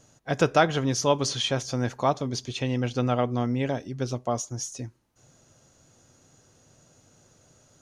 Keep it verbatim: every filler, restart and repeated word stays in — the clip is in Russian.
Это также внесло бы существенный вклад в обеспечение международного мира и безопасности.